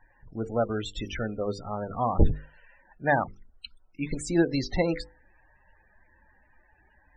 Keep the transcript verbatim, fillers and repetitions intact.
with levers to turn those on and off. Now, you can see that these tanks